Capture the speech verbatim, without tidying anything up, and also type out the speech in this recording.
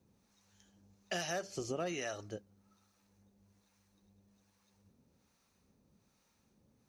Ahat teẓra-aɣ-d.